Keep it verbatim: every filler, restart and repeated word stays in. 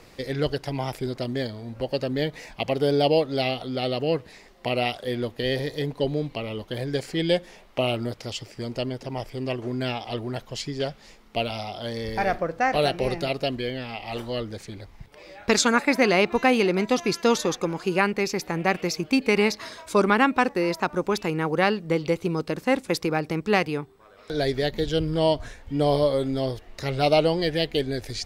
Es lo que estamos haciendo también, un poco también, aparte de la labor, la, la labor para eh, lo que es en común, para lo que es el desfile, para nuestra asociación también estamos haciendo alguna, algunas cosillas para, eh, para aportar para también, aportar también a, algo al desfile. Personajes de la época y elementos vistosos como gigantes, estandartes y títeres formarán parte de esta propuesta inaugural del decimotercer Festival Templario. La idea que ellos no, no, nos trasladaron era que necesitaban